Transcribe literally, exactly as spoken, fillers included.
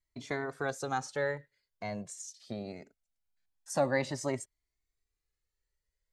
teacher for a semester, and he so graciously